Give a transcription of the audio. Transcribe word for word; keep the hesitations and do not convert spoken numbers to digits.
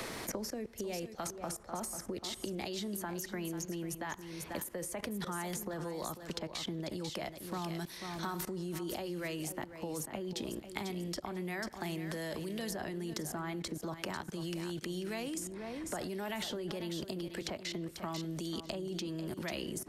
It's also P A plus plus plus, which in Asian sunscreens means that it's the second highest level of protection that you'll get from harmful U V A rays that cause aging. And on an aeroplane, the windows are only designed to block out the U V B rays, but you're not actually getting any protection from the aging rays.